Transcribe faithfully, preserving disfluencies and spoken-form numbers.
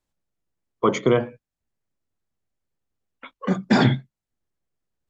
Pode crer.